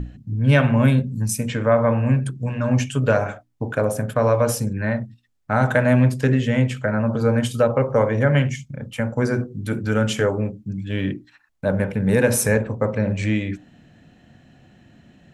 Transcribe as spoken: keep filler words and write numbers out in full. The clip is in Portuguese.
Minha mãe incentivava muito o não estudar, porque ela sempre falava assim, né? Ah, o Kainan é muito inteligente, o Kainan não precisa nem estudar para a prova. E realmente, né, tinha coisa du- durante algum de, da minha primeira série que eu aprendi